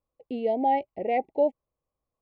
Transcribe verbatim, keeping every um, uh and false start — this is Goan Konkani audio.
E M I Repco